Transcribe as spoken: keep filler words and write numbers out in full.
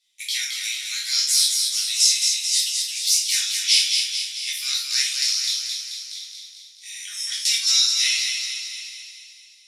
È chiaro che il ragazzo ha dei seri disturbi psichiatrici e va aiutato. Eh, l'ultima è